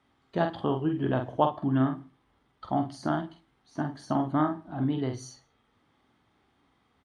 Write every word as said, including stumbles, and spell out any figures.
quatre rue de la Croix Poulain, trente-cinq, cinq cent vingt à Mélèce